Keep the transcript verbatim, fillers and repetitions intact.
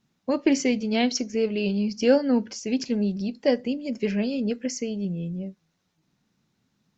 Мы присоединяемся к заявлению, сделанному представителем Египта от имени Движения неприсоединения.